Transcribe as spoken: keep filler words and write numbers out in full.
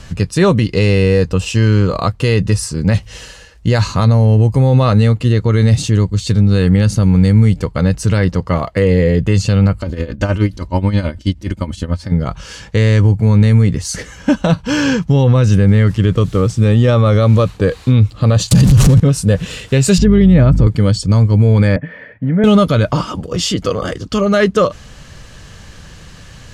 月曜日、えーと、週明けですね。いや、あのー、僕もまあ寝起きでこれね、収録してるので、皆さんも眠いとかね、辛いとか、えー、電車の中でだるいとか思いながら聞いてるかもしれませんが、えー、僕も眠いです。もうマジで寝起きで撮ってますね。いや、まあ頑張って、うん、話したいと思いますね。いや、久しぶりにね、朝起きました。なんかもうね、夢の中で、あー、ボイシー撮らないと、撮らないと、